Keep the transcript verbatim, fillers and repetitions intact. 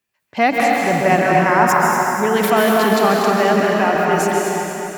Pick the better masks. Really fun to talk to them about this